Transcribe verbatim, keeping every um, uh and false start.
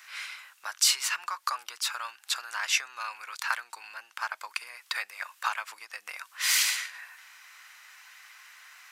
마치 삼각관계처럼 저는 아쉬운 마음으로 다른 곳만 바라보게 되네요. 바라보게 되네요.